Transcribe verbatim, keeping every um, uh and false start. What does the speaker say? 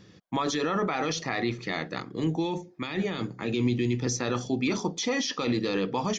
ماجرا رو براش تعریف کردم. اون گفت مریم اگه میدونی پسر خوبیه خب چه اشکالی داره؟ باهاش